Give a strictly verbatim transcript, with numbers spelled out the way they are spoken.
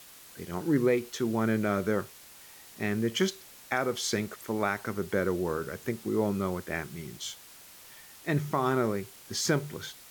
They don't relate to one another. And they're just out of sync, for lack of a better word. I think we all know what that means. And finally, the simplest,